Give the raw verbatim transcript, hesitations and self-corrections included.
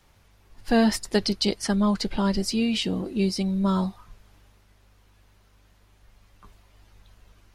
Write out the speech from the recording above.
First, the digits are multiplied as usual using mul.